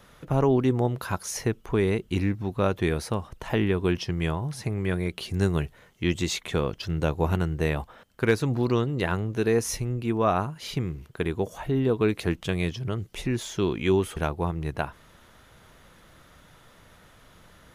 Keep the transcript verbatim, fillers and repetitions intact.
바로 우리 몸 각 세포의 일부가 되어서 탄력을 주며 생명의 기능을 유지시켜 준다고 하는데요. 그래서 물은 양들의 생기와 힘 그리고 활력을 결정해 주는 필수 요소라고 합니다.